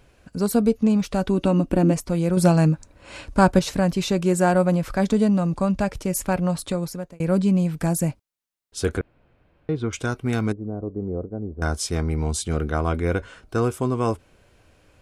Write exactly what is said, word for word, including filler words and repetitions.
s osobitným štatútom pre mesto Jeruzalem. Pápež František je zároveň v každodennom kontakte s farnosťou Svätej rodiny v Gaze. Sekretár so štátmi a medzinárodnými organizáciami Monsignor Gallagher telefonoval